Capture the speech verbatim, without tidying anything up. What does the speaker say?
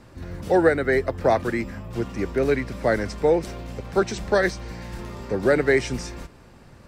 or renovate a property with the ability to finance both the purchase price, the renovations,